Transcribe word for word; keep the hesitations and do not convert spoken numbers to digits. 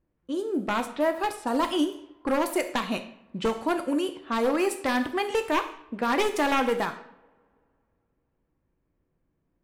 ᱤᱧ bus driver ᱥᱟᱞᱟᱜ ᱤᱧ ᱠᱨᱚᱥ ᱮᱫ ᱛᱟᱦᱮᱸ ᱡᱚᱠᱷᱚᱱ ᱩᱱᱤ ᱦᱟᱭᱳᱭᱮ ᱥᱴᱟᱱᱴᱢᱮᱱ ᱞᱮᱠᱟ ᱜᱟᱹᱰᱤ ᱪᱟᱞᱟᱣ ᱞᱮᱫᱟ।